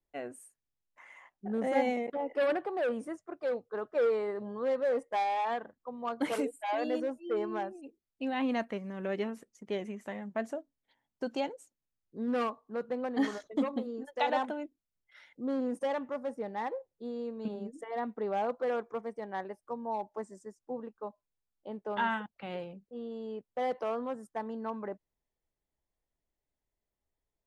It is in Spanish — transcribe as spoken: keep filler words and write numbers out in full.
Es. No sabía, Eh, qué bueno que me dices porque creo que uno debe de estar como actualizado en esos temas. sí, imagínate, no lo oyes si tienes Instagram falso. ¿Tú tienes? No, no tengo ninguno. Tengo mi Nunca lo Instagram, tuve. mi Instagram profesional y mi Sí. Instagram privado, pero el profesional es como, pues ese es público. Entonces, Ah, ok. y pero de todos modos está mi nombre.